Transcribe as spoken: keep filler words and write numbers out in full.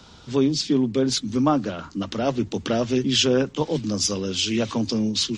W województwie lubelskim wymaga naprawy, poprawy i że to od nas zależy, jaką tę służbę